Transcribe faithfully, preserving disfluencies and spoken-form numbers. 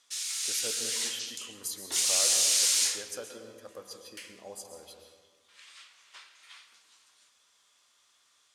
Deshalb möchte ich die Kommission fragen, ob die derzeitigen Kapazitäten ausreichen.